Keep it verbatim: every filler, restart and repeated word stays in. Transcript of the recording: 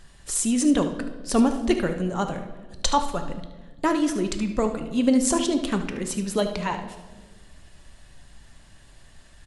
Seasoned oak, somewhat thicker than the other, a tough weapon, not easily to be broken even in such an encounter as he was like to have.